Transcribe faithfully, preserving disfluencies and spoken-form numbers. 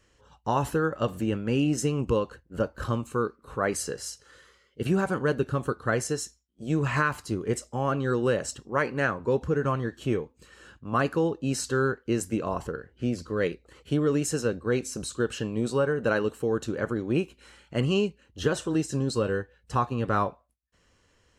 author of the amazing book, The Comfort Crisis. If you haven't read The Comfort Crisis, you have to. It's on your list right now. Go put it on your queue. Michael Easter is the author. He's great. He releases a great subscription newsletter that I look forward to every week. And he just released a newsletter talking about